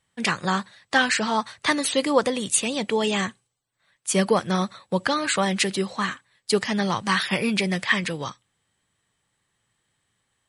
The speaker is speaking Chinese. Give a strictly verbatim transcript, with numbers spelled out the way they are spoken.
涨了，到时候他们随给我的礼钱也多呀。结果呢，我刚说完这句话，就看到老爸很认真地看着我。